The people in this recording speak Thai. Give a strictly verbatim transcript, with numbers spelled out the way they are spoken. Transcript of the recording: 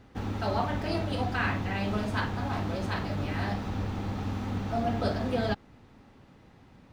แต่ว่ามันก็ยังมีโอกาสในบริษัทตั้งหลายบริษัทเดี๋ยวนี้เออมันเปิดตั้งเยอะแล้ว